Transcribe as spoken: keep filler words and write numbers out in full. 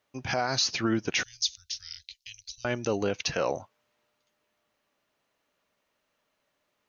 Then pass through the transfer track and climb the lift hill.